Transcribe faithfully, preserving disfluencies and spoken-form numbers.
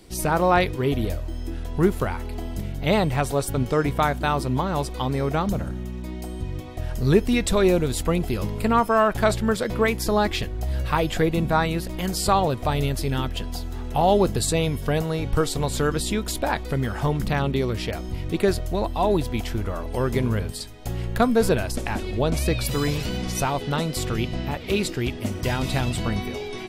satellite radio, roof rack, and has less than thirty-five thousand miles on the odometer. Lithia Toyota of Springfield can offer our customers a great selection, high trade-in values, and solid financing options, all with the same friendly, personal service you expect from your hometown dealership, because we'll always be true to our Oregon roots. Come visit us at one sixty-three South ninth Street at A Street in downtown Springfield.